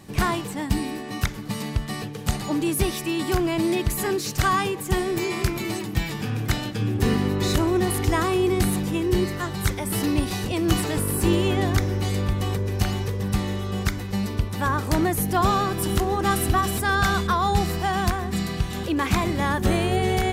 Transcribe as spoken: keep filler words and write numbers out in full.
Kiten, um die sich die jungen Nixen streiten. Schon als kleines Kind hat es mich interessiert, warum es dort, wo das Wasser aufhört, immer heller wird.